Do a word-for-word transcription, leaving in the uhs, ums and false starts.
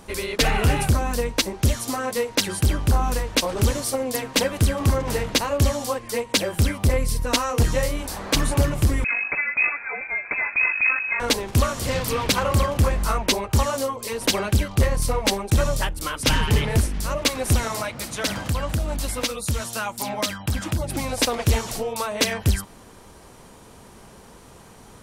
It's Friday and it's my day, just to party all the way to Sunday, maybe till Monday. I don't know what day. Every day's just a holiday. Cruising on the freeway. I'm in my Kevlar. I don't know where I'm going. All I know is when I get there, someone's gonna touch my body. I don't mean to sound like a jerk, but I'm feeling just a little stressed out from work. Could you punch me in the stomach and pull my hair?